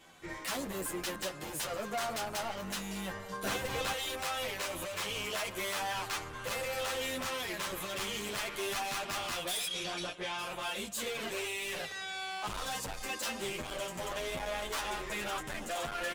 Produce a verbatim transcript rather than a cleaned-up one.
खाइदे सीधे चटनी सरदारा नानी तेरे लिए मैं नजरी लेके आया तेरे लिए मैं नजरी लेके आया ना वैसी गल प्यार वाली छेड़ दे आ चक चंडीगढ़ मोड़े आया तेरा पिंड